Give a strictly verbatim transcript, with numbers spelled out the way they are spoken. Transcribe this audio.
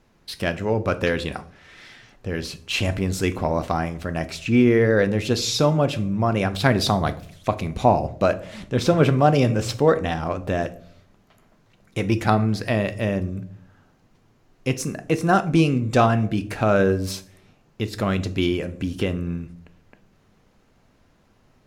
schedule, but there's, you know, there's Champions League qualifying for next year, and there's just so much money. I'm starting to sound like fucking Paul, but there's so much money in the sport now that it becomes an it's it's not being done because it's going to be a beacon